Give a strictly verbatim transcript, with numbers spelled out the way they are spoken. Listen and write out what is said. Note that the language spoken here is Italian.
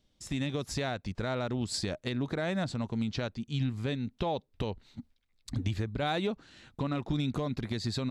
Questi negoziati tra la Russia e l'Ucraina sono cominciati il ventotto di febbraio, con alcuni incontri che si sono